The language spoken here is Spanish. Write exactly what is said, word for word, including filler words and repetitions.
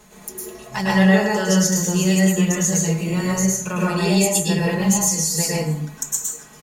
A lo largo de todos estos días, diversas actividades, romerías y verbenas se suceden.